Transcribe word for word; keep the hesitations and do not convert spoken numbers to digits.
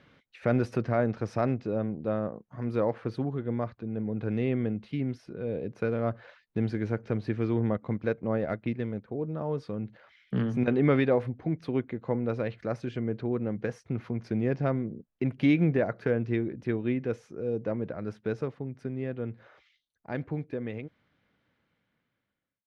Ich fand es total interessant. Ähm, da haben sie auch Versuche gemacht in einem Unternehmen, in Teams äh, et cetera, indem sie gesagt haben, sie versuchen mal komplett neue agile Methoden aus und mhm. sind dann immer wieder auf den Punkt zurückgekommen, dass eigentlich klassische Methoden am besten funktioniert haben, entgegen der aktuellen The- Theorie, dass äh, damit alles besser funktioniert. Und ein Punkt, der mir hängt,